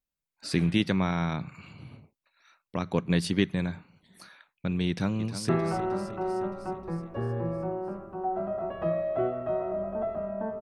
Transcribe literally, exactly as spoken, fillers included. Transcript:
สิ่งที่จะมาปรากฏในชีวิตเนี่ยนะมันมีทั้ง